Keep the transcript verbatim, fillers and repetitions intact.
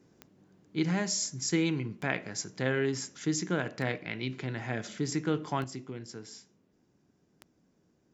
It has the same impact as a terrorist physical attack and it can have physical consequences.